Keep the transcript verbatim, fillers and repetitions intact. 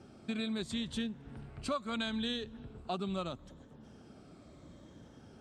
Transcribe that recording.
için çok önemli adımlar attık.